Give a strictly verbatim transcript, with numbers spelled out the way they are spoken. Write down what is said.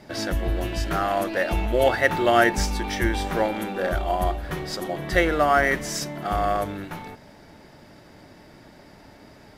Several ones now. There are more headlights to choose from. There are some more taillights. Um,